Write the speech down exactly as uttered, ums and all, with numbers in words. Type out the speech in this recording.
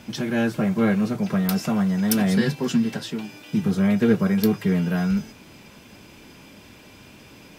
Muchas gracias, Fabián, por habernos acompañado esta mañana en la M. Ustedes por su invitación. Y pues obviamente prepárense porque vendrán